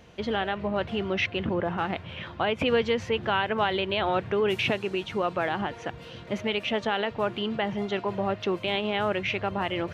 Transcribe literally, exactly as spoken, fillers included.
चलाना बहुत ही मुश्किल हो रहा है और इसी वजह से कार वाले ने ऑटो रिक्शा के बीच हुआ बड़ा हादसा। इसमें रिक्शा चालक और तीन पैसेंजर को बहुत चोटें आई हैं और रिक्शे का भारी नुकसान